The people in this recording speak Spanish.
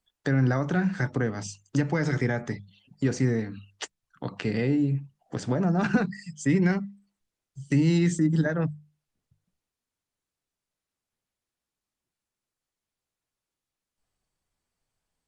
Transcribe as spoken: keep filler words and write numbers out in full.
pero en la otra apruebas, ya puedes retirarte. Y yo así de, ok, pues bueno, ¿no? Sí, ¿no? Sí, sí, claro.